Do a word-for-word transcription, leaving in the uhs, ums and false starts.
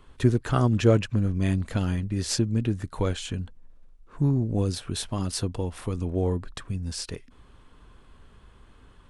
To the calm judgment of mankind is submitted the question, who was responsible for the war between the states?